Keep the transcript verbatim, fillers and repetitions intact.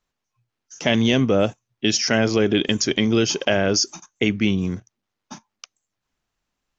Kanyemba is translated into English as "a bean".